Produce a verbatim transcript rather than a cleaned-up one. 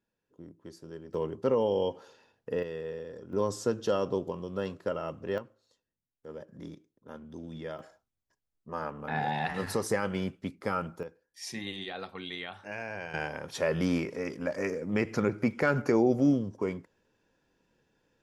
qui- questo territorio, però eh, l'ho assaggiato quando andai in Calabria. Vabbè, lì l'anduia, mamma mia, Eh, non so se ami il piccante. sì, alla follia. Eh, cioè lì eh, la- eh, mettono il piccante ovunque,